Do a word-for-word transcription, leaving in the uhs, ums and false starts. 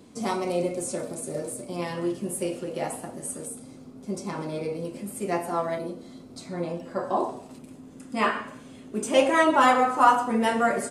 contaminated the surfaces, and we can safely guess that this is contaminated, and you can see that's already turning purple. Now, we take our EnviroCloth. Remember, it's